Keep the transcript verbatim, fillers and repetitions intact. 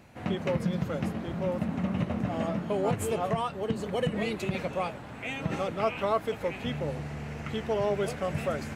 people's interest. People. Uh, but what's the pro? What is? What did it mean to make a product? Not not profit for people. People always come first.